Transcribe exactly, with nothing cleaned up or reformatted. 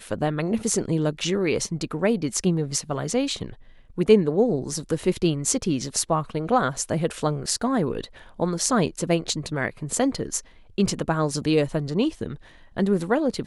for their magnificently luxurious and degraded scheme of civilization, within the walls of the fifteen cities of sparkling glass they had flung skyward, on the sites of ancient American centres, into the bowels of the earth underneath them, and with relative